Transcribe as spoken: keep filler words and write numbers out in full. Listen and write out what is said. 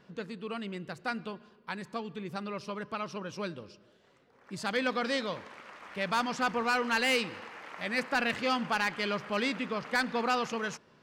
un terciturón y mientras tanto han estado utilizando los sobres para los sobresueldos. ¿Y sabéis lo que os digo? Que vamos a aprobar una ley en esta región para que los políticos que han cobrado sobresueldos